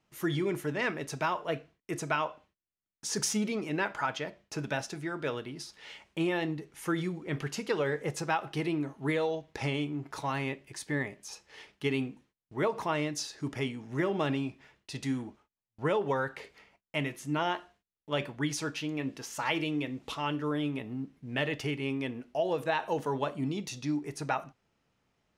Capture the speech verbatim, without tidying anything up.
for you and for them, it's about like, it's about succeeding in that project to the best of your abilities. And for you in particular, it's about getting real paying client experience, getting real clients who pay you real money to do real work. And it's not like researching and deciding and pondering and meditating and all of that over what you need to do. It's about